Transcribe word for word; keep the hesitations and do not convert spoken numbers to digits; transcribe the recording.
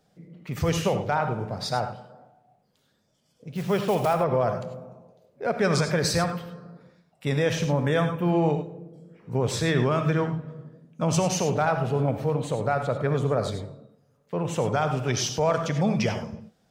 que foi soldado no passado e que foi soldado agora. Eu apenas acrescento que neste momento você e o Andrew não são soldados ou não foram soldados apenas do Brasil, foram soldados do esporte mundial.